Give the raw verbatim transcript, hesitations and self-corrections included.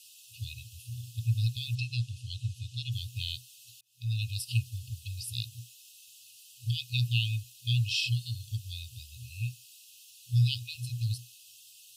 Unsure of my ability, well, that means that there's